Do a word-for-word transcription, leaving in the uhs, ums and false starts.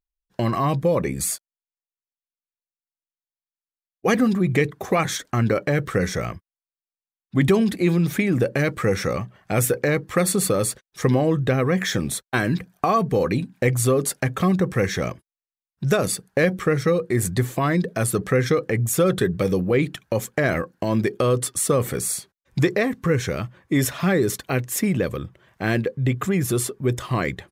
on our bodies. Why don't we get crushed under air pressure? We don't even feel the air pressure as the air presses us from all directions and our body exerts a counter pressure. Thus, air pressure is defined as the pressure exerted by the weight of air on the Earth's surface. The air pressure is highest at sea level and decreases with height.